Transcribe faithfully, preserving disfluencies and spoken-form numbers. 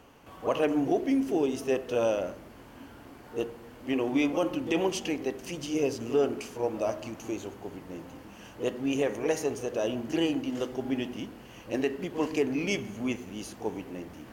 What I'm hoping for is that, uh, that you know, we want to demonstrate that Fiji has learned from the acute phase of COVID nineteen, that we have lessons that are ingrained in the community and that people can live with this COVID nineteen.